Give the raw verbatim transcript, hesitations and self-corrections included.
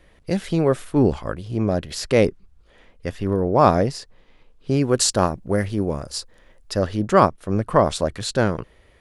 If he were foolhardy, he might escape. If he were wise, he would stop where he was, till he dropped from the cross like a stone.